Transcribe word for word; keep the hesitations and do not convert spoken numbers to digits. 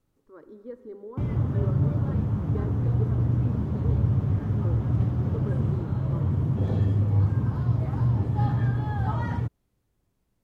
И если можно, было нужно пять секунд, чтобы